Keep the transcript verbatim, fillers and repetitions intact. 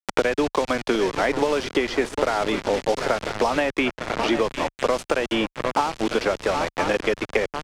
stredu komentujú najdôležitejšie správy o ochrane planéty, životnom prostredí a udržateľnej energetike.